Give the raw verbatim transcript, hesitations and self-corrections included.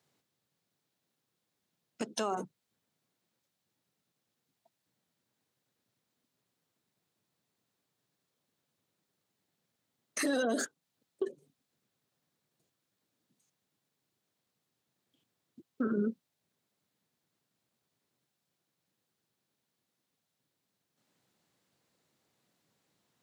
Betul. Mhm.